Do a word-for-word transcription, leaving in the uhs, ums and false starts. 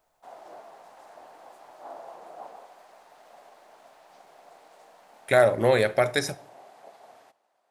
Claro, no, y aparte esa